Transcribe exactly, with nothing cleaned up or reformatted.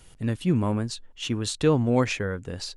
In a few moments, she was still more sure of this.